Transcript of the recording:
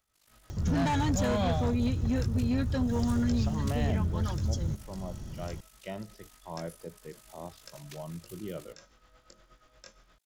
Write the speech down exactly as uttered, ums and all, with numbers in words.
나는 저기 거기 율동공원이 Some man 이런 건 was 없지. smoking from a gigantic pipe that they passed from one to the other.